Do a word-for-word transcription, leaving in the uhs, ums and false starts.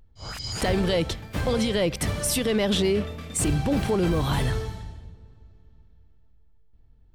Time Break, en direct sur Émerger, c'est bon pour le moral.